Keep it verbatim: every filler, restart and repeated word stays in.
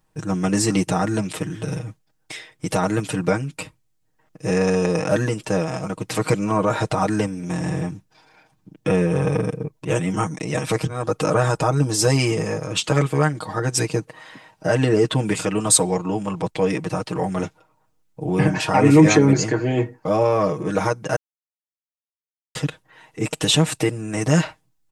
لما نزل يتعلم في ال... يتعلم في البنك. آه قال لي انت، انا كنت فاكر ان انا رايح اتعلم، آه آه يعني مع... يعني فاكر ان انا بت... رايح اتعلم ازاي آه، اشتغل في بنك وحاجات زي كده. قال لي لقيتهم بيخلوني اصور لهم البطايق بتاعه العملاء ومش عامل عارف لهم ايه شاي اعمل ايه. ونسكافيه. اه لحد اكتشفت ان ده